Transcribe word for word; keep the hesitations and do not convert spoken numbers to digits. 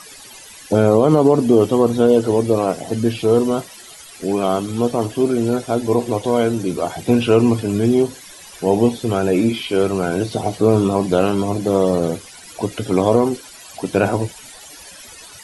أه وانا برضو يعتبر زيك برضو، انا بحب الشاورما. وعن مطعم سوري ان انا ساعات بروح مطاعم بيبقى حاطين شاورما في المنيو، وابص ما الاقيش شاورما. يعني لسه حاصلها النهارده، انا النهارده كنت في الهرم، كنت رايح